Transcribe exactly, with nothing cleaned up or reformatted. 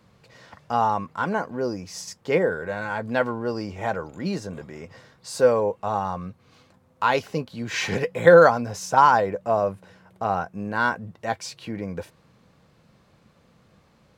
um, I'm not really scared, and I've never really had a reason to be. So um, I think you should err on the side of uh, not executing the